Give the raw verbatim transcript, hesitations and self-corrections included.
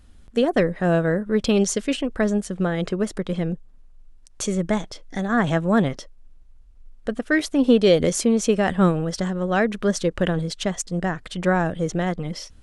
The other, however, retained sufficient presence of mind to whisper to him, "'Tis a bet, and I have won it." But the first thing he did as soon as he got home was to have a large blister put on his chest and back to draw out his madness.